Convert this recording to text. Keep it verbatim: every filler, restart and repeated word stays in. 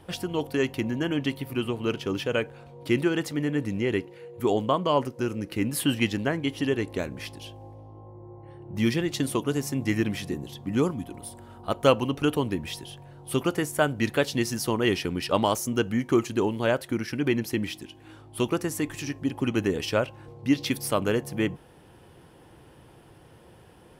ulaştığı noktaya kendinden önceki filozofları çalışarak, kendi öğretmenlerini dinleyerek ve ondan da aldıklarını kendi süzgecinden geçirerek gelmiştir. Diyojen için Sokrates'in delirmişi denir, biliyor muydunuz? Hatta bunu Platon demiştir. Sokrates'ten birkaç nesil sonra yaşamış ama aslında büyük ölçüde onun hayat görüşünü benimsemiştir. Sokrates ise küçücük bir kulübede yaşar, bir çift sandalet ve